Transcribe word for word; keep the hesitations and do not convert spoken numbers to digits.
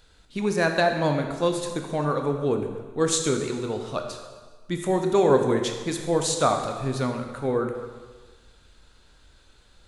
He was at that moment close to the corner of a wood where stood a little hut, before the door of which his horse stopped of his own accord.